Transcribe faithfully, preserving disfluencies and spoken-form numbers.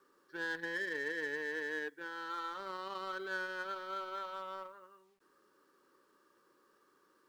شهد على